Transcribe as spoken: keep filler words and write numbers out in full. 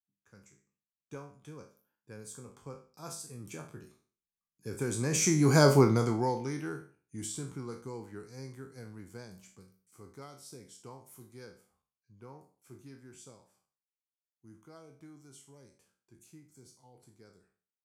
country. Don't do it. Then it's going to put us in jeopardy. If there's an issue you have with another world leader, you simply let go of your anger and revenge. But for God's sakes, don't forgive. Don't forgive yourself. We've got to do this right to keep this all together.